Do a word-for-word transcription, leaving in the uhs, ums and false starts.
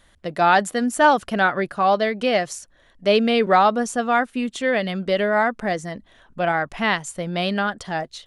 The gods themselves cannot recall their gifts. They may rob us of our future and embitter our present, but our past they may not touch.